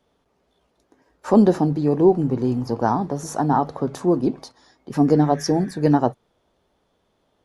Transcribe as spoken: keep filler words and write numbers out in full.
Funde von Biologen belegen sogar, dass es eine Art Kultur gibt, die von Generation zu Generation